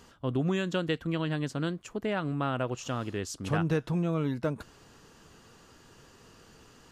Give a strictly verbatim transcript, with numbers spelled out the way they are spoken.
어, 노무현 전 대통령을 향해서는 초대 악마라고 주장하기도 했습니다. 전 대통령을 일단